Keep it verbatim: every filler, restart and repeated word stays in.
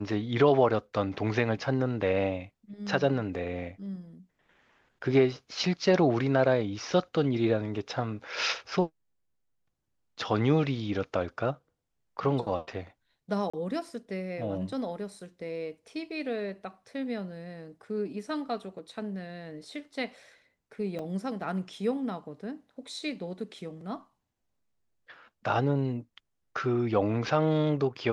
이제 잃어버렸던 동생을 찾는데, 음, 찾았는데, 음, 그게 실제로 우리나라에 있었던 일이라는 게 참, 소, 전율이 이렇다 할까? 그런 것 맞아. 같아. 나 어렸을 때, 어, 완전 어렸을 때, 티비를 딱 틀면은 그 이상가족을 찾는 실제 그 영상 나는 기억나거든? 혹시 너도 기억나? 나는 그 영상도